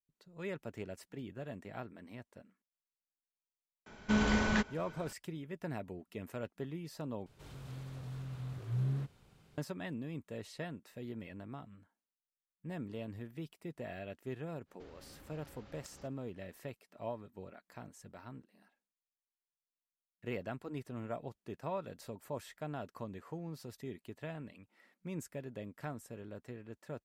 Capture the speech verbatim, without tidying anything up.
och hjälpa till att sprida den till allmänheten. Jag har skrivit den här boken för att belysa något som ännu inte är känt för gemene man. Nämligen hur viktigt det är att vi rör på oss för att få bästa möjliga effekt av våra cancerbehandlingar. Redan på nittonhundraåttiotalet såg forskarna att konditions- och styrketräning minskade den cancerrelaterade trötthet